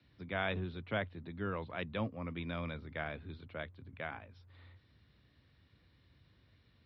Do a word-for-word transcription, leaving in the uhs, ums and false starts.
the guy who's attracted to girls. I don't want to be known as a guy who's attracted to guys.